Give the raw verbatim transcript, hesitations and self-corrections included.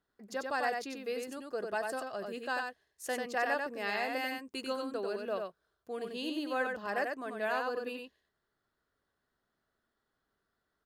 राज्यपालाची वेंचणूक करपाचो अधिकार संचालक न्यायालयान तिगोवन दवरलो, पूण ही निवड भारत मंडळा वरवीं